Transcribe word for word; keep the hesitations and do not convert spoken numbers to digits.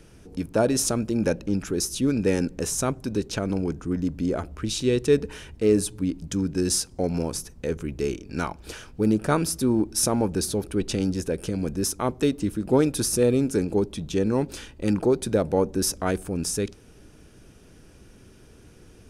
If that is something that interests you, then a sub to the channel would really be appreciated, as we do this almost every day. Now, when it comes to some of the software changes that came with this update, if we go into settings and go to general and go to the about this iPhone section,